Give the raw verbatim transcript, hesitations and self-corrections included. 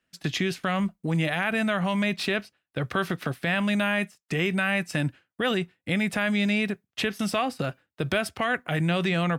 to choose from. When you add in their homemade chips, they're perfect for family nights, date nights, and really anytime you need chips and salsa. The best part, I know the owner